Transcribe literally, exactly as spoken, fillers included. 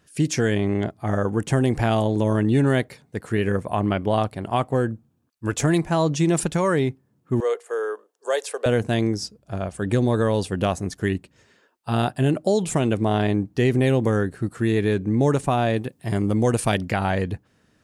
featuring our returning pal Lauren Unrich, the creator of On My Block and Awkward, returning pal Gina Fattori, who wrote for Writes for Better Things, uh, for Gilmore Girls, for Dawson's Creek, uh, and an old friend of mine, Dave Nadelberg, who created Mortified and The Mortified Guide.